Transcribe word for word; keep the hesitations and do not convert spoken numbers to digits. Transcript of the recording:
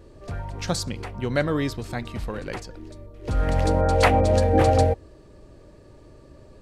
Trust me, your memories will thank you for it later.